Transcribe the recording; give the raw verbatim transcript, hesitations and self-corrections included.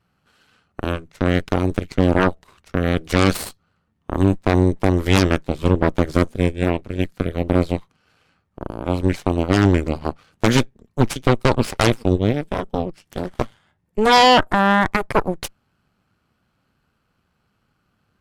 čo je country, čo je rock, čo je jazz. No, tam, tam vieme to zhruba tak zatriediť, ale pri niektorých obrazoch rozmýšľame veľmi dlho. Takže učiteľka už aj funguje ako učiteľka? No, a ako učiteľka.